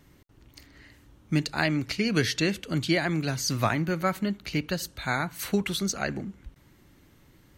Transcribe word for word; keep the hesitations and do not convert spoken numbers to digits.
Mit einem Klebestift und je einem Glas Wein bewaffnet, klebt das Paar Fotos ins Album.